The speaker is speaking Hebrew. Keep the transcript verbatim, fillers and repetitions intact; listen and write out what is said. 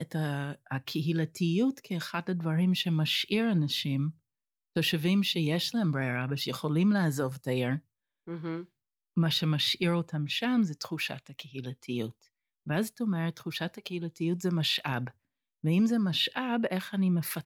את הקהילתיות כאחד הדברים שמשאיר אנשים, תושבים שיש להם ברירה, ושיכולים לעזוב את העיר, mm-hmm. מה שמשאיר אותם שם זה תחושת הקהילתיות. ואז זאת אומרת, תחושת הקהילתיות זה משאב, ואם זה משאב, איך אני מפתח